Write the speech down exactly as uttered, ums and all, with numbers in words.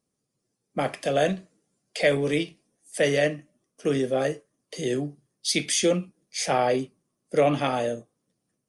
Magdalen, Cewri, Ffeuen, Clwyfau, Puw, Sipsiwn, Llai, Fronhaul.